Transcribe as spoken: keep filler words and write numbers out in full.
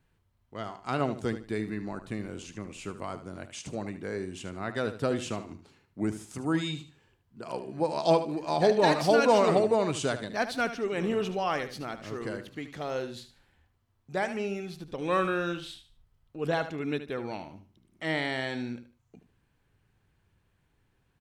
Well, I don't think Davey Martinez is going to survive the next twenty days. And I got to tell you something. With three, uh, well, uh, uh, hold on, hold on, true. hold on a second. That's not true, and here's why it's not true. Okay. It's because that means that the learners would have to admit they're wrong, and